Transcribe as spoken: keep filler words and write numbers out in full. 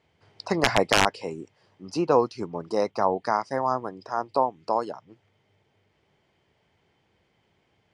聽日係假期，唔知道屯門嘅舊咖啡灣泳灘多唔多人？